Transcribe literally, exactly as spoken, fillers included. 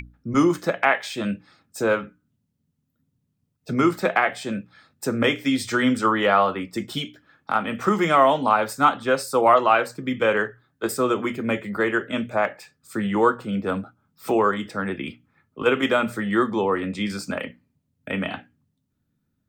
move to action to to move to action to make these dreams a reality, to keep um, improving our own lives, not just so our lives could be better, but so that we can make a greater impact for your kingdom for eternity. Let it be done for your glory in Jesus' name. Amen.